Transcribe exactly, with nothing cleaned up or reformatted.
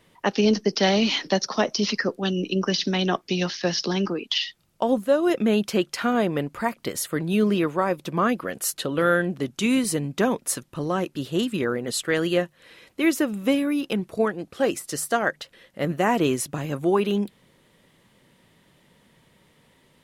At the end of the day, that's quite difficult when English may not be your first language. Although it may take time and practice for newly arrived migrants to learn the do's and don'ts of polite behavior in Australia, there's a very important place to start, and that is by avoiding